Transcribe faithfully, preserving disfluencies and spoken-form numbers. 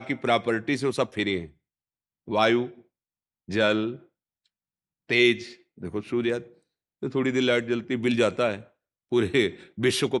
की प्रॉपर्टी से वो सब फ्री हैं। वायु, जल, तेज, देखो सूर्य तो थोड़ी देर लाइट जलती बिल जाता है, पूरे विश्व को